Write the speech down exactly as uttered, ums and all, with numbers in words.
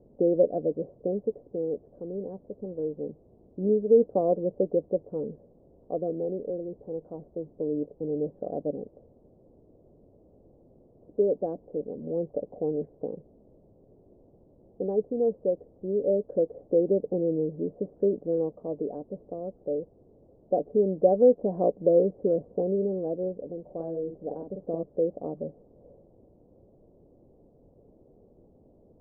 David of a distinct experience coming after conversion, usually followed with the gift of tongues, although many early Pentecostals believed in initial evidence. Spirit baptism, once a cornerstone. In nineteen oh six, G A Cook stated in an Azusa Street journal called The Apostolic Faith that to endeavor to help those who are sending in letters of inquiry to the Apostolic Faith Office